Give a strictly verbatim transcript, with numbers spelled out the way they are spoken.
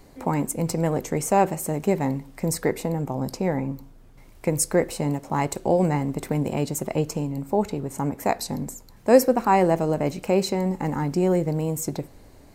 Points into military service are given: conscription and volunteering. Conscription applied to all men between the ages of eighteen and forty, with some exceptions. Those with a higher level of education and ideally the means to